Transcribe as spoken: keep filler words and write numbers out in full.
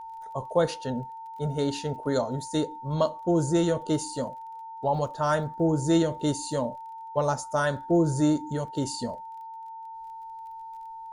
a question in Haitian Creole. You say, poser yon question. One more time, poser yon question. One last time, poser yon question.